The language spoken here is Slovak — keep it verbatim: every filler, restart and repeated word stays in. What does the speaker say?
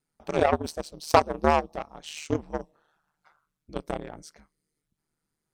prvého augusta som sadol do auta a šup ho do Talianska.